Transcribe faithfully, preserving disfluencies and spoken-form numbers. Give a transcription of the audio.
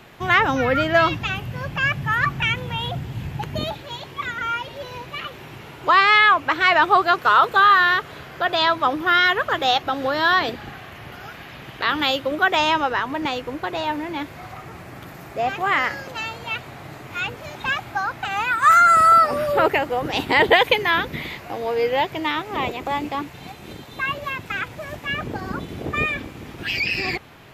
Lái bằng muội đi luôn. Wow, bà hai bạn hươu cao cổ có có đeo vòng hoa rất là đẹp bạn muội ơi. Bạn này cũng có đeo mà bạn bên này cũng có đeo nữa nè. Đẹp quá à. Hươu cao cổ mẹ rớt cái nón. Bạn muội bị rớt cái nón rồi, nhặt lên con.